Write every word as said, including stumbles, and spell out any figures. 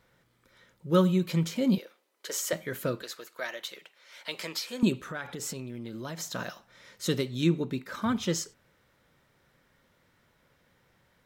Will you continue to set your focus with gratitude and continue practicing your new lifestyle so that you will be conscious